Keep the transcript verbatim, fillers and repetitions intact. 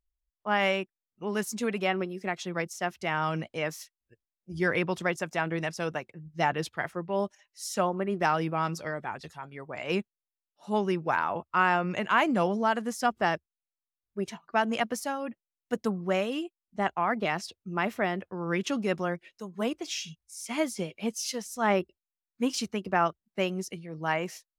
like listen to it again when you can actually write stuff down. If you're able to write stuff down during the episode, like that is preferable. So many value bombs are about to come your way. Holy wow. Um, and I know a lot of the stuff that we talk about in the episode, but the way that our guest, my friend, Rachel Gibler, the way that she says it, it's just like, makes you think about things in your life